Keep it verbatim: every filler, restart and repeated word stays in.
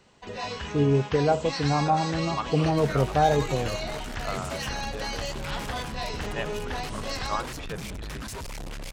Si usted la cocina más o menos, cómo lo prepara y todo. Uh,